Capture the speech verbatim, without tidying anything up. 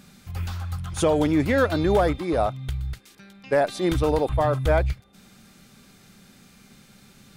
So when you hear a new idea that seems a little far-fetched,